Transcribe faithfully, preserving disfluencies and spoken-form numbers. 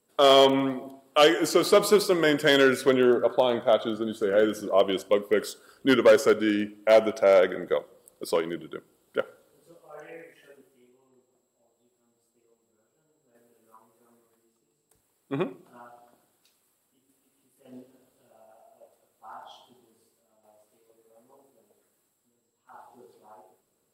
Um, I, so subsystem maintainers, when you're applying patches and you say, hey, this is obvious bug fix, new device I D, add the tag, and go. That's all you need to do. Yeah? So are you sure the table all becomes stable version, like the long-term releases? Mm-hmm. Uh, if, if you send uh, a patch to this uh, stable kernel, then you have to apply